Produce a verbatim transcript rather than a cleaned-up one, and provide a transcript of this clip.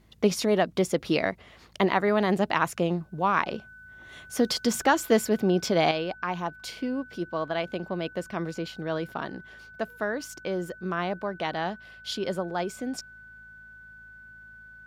They straight up disappear, and everyone ends up asking why. So to discuss this with me today, I have two people that I think will make this conversation really fun. The first is Maya Borgetta. She is a licensed